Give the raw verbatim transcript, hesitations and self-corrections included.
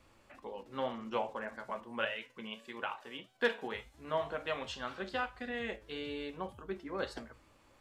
ecco, non gioco neanche a Quantum Break, quindi figuratevi. Per cui non perdiamoci in altre chiacchiere e il nostro obiettivo è sempre